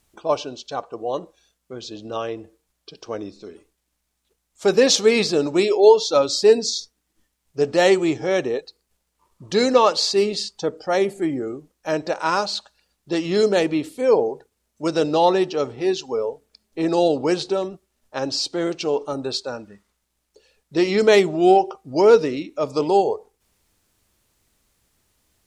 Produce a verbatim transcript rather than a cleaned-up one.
Colossians chapter one, verses nine to twenty-three. For this reason, we also, since the day we heard it, do not cease to pray for you and to ask that you may be filled with the knowledge of his will in all wisdom and spiritual understanding, that you may walk worthy of the Lord,